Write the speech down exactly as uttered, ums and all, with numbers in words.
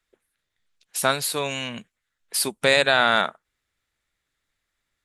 Samsung supera